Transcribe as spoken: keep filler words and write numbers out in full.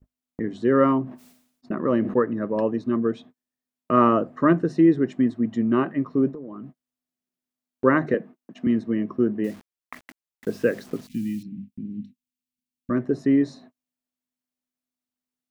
Here's zero. It's not really important you have all these numbers. Uh, parentheses, which means we do not include the one. Bracket, which means we include the, the six. Let's do these in parentheses.